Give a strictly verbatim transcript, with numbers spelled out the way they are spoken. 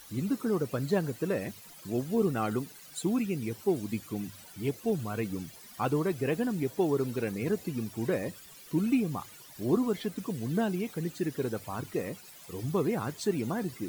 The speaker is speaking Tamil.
இந்துக்களோட பஞ்சாங்கத்துல ஒவ்வொரு நாளும் சூரியன் எப்போ உதிக்கும், எப்போ மறையும், அதோட கிரகணம் எப்போ வருங்கிற நேரத்தையும் கூட துல்லியமா ஒரு வருஷத்துக்கு முன்னாலேயே கணிச்சிருக்கிறத பார்க்க ரொம்பவே ஆச்சரியமா இருக்கு.